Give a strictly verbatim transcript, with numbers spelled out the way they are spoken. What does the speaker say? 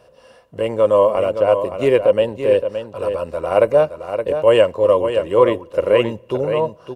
Vengono allacciate direttamente alla banda larga e poi ancora ulteriori trentuno